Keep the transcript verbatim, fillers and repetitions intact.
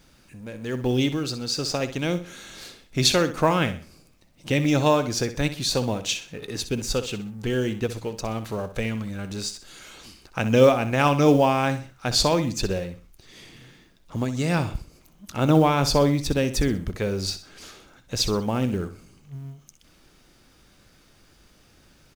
they're believers, and it's just like, you know, he started crying. He gave me a hug and said, thank you so much. It's been such a very difficult time for our family, and I just, I know, I now know why I saw you today. I'm like, yeah, I know why I saw you today too, because it's a reminder